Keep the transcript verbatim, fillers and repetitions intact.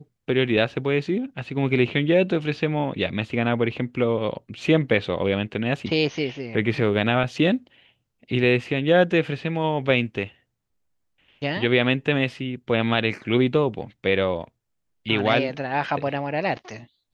prioridad, se puede decir. Así como que le dijeron, ya te ofrecemos, ya, Messi ganaba, por ejemplo, cien pesos, obviamente no es así, Sí, sí, sí. pero que se ganaba cien y le decían, ya te ofrecemos veinte. Y ¿Ya? obviamente Messi puede amar el club y todo, po, pero No, nadie igual, trabaja por amor al arte.